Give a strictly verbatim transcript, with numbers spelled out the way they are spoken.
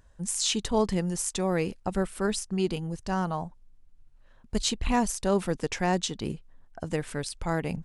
She told him the story of her first meeting with Donal, but she passed over the tragedy of their first parting.